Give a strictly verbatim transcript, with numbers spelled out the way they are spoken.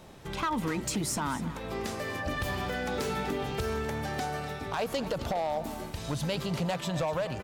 Calvary, Tucson. I think that Paul was making connections already.